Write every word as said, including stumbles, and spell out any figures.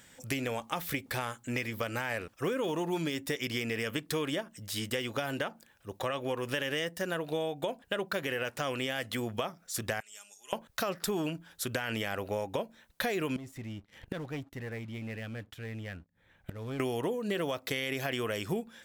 thini wa Africa ni River Nile. Rũĩ rũrũ rumĩte iria-inĩ rĩa Victoria, Jinja, Uganda, rukoragwo ruthererete na rugongo na rukagerera tauni ya Juba, Sudani ya Muhuro, Khartoum, Sudani ya rugongo, Cairo, Misiri, na rugaitirira iria-inĩ rĩa Mediterranean. Rũĩ rũrũ nĩ rwa kerĩ harĩ ũraihu